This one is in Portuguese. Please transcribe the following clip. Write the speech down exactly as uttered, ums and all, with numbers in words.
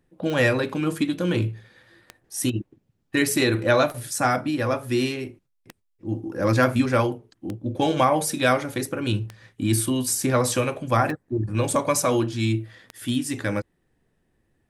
com ela e com meu filho também. Sim. Terceiro, ela sabe, ela vê, o- ela já viu já o, o, o quão mal o cigarro já fez pra mim. E isso se relaciona com várias coisas, não só com a saúde física, mas